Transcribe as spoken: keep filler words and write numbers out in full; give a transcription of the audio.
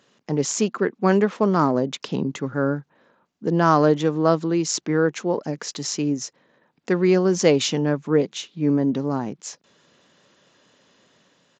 and a secret, wonderful knowledge came to her, the knowledge of lovely spiritual ecstasies, the realization of rich human delights.